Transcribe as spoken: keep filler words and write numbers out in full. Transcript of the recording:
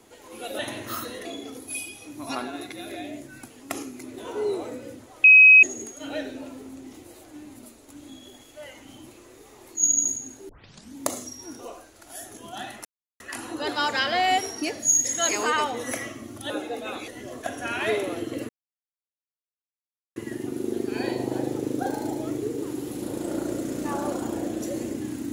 Gần vào đá lên. Khiếp. Gần vào.